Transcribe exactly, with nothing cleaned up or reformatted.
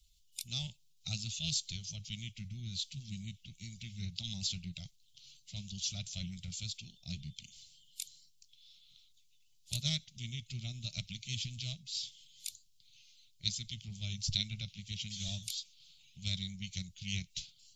Now, as a first step, what we need to do is to we need to integrate the master data from those flat file interface to I B P. For that, we need to run the application jobs. S A P provides standard application jobs wherein we can create